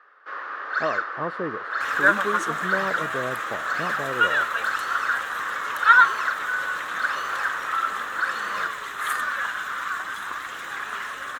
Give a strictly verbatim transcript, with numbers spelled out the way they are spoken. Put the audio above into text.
Alright, I'll say this. Cerebri is not a bad farm. Not bad at all.